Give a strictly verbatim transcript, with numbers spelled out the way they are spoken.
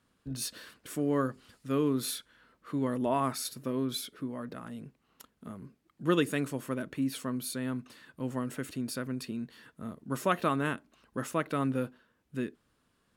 for those who are lost, those who are dying. Um, really thankful for that piece from Sam over on fifteen seventeen. Uh, reflect on that. Reflect on the the